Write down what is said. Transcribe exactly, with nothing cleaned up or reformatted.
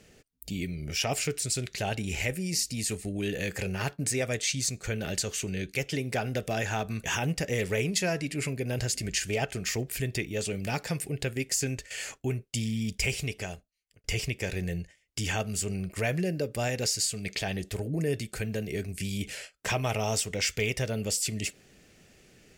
Die im Scharfschützen sind klar die Heavies, die sowohl äh, Granaten sehr weit schießen können, als auch so eine Gatling-Gun dabei haben. Hunter, äh, Ranger, die du schon genannt hast, die mit Schwert und Schrotflinte eher so im Nahkampf unterwegs sind. Und die Techniker, Technikerinnen, die haben so einen Gremlin dabei, das ist so eine kleine Drohne, die können dann irgendwie Kameras oder später dann was ziemlich